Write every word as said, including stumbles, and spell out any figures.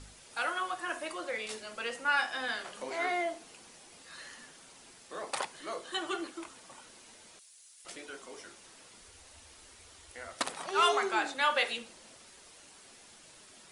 I don't know what kind of pickles they're using, but it's not, um... kosher? Girl, look. I don't know. I think they're kosher. Yeah. Oh my gosh, no, baby.